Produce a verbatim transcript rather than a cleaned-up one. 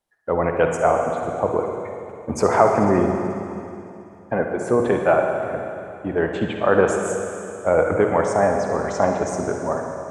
when it gets out into the public. And so how can we kind of facilitate that, either teach artists uh, a bit more science or scientists a bit more